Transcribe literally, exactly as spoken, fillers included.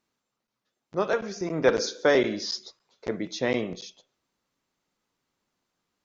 Not everything that is faced can be changed.